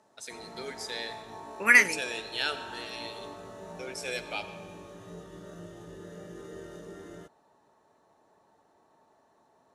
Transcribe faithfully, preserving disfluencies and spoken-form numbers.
Hacen un dulce, ¡Órale! Dulce de ñame, dulce de papa.